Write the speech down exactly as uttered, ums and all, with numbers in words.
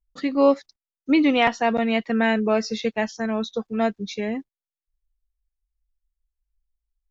شوخی گفت: میدونی عصبانیت من باعث شکستن استخونات میشه؟